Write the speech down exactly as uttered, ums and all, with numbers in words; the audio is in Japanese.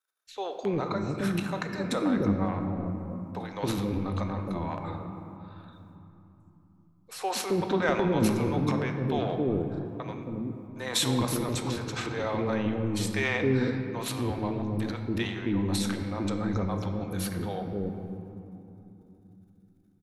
そう、こう中に吹きかけてんじゃないかな、特にノズルの中なんかは。そうすることであのノズルの壁とあの燃焼ガスが直接触れ合わないようにしてノズルを守ってるっていうような仕組みなんじゃないかなと思うんですけど。